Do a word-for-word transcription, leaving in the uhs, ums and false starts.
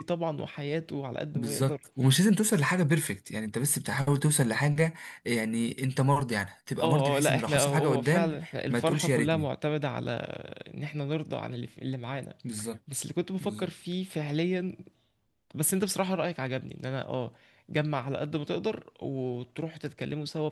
طبعا وحياته على قد ما يقدر. بالظبط، ومش لازم توصل لحاجه بيرفكت يعني، انت بس بتحاول توصل لحاجه يعني انت مرضي عنها، تبقى مرضي اه اه بحيث لا ان لو احنا حصل حاجه هو قدام فعلا احنا ما الفرحة تقولش يا كلها ريتني. معتمدة على ان احنا نرضى عن اللي, اللي معانا. بس بالظبط. اللي كنت بفكر بالظبط. فيه فعليا، بس انت بصراحة رأيك عجبني ان انا اه جمع على قد ما تقدر وتروحوا تتكلموا سوا